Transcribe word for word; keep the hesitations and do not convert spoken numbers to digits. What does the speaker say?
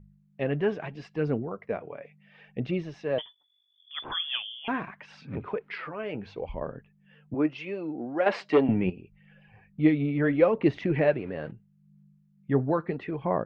And it does, it just doesn't work that way. And Jesus said, relax and quit trying so hard. Would you rest in me? Your, your yoke is too heavy, man. You're working too hard.